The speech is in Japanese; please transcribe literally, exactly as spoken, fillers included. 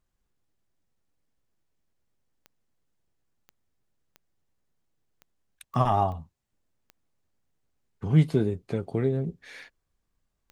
ああ、ドイツで言ったらこれ、